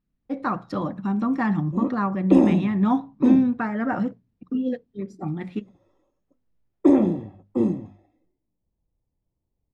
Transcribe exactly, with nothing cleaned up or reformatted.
ได้ตอบโจทย์ความต้องการของพวกเรากันดีไหมอ่ะเนาะอืมไปแล้วแบบเฮ้ยพี่เลยสองอาทิตย์